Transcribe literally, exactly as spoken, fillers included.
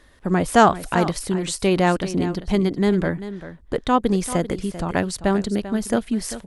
For myself, myself I'd have sooner I'd stayed out as an independent, independent member, member, but Daubeny said that he thought I was bound to make myself useful.